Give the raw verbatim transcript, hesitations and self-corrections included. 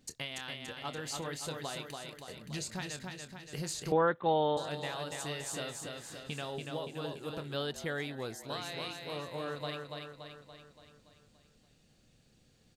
and, and other sorts of like, like, like just kind of, kind of historical analysis of, of you know, what, what, what the military was like, or, or like, like